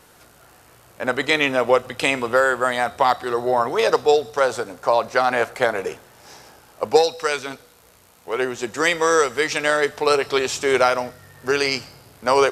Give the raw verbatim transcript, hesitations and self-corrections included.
and the beginning of what became a very, very unpopular war. And we had a bold president called John F. Kennedy. A bold president, whether he was a dreamer, a visionary, politically astute, I don't really know that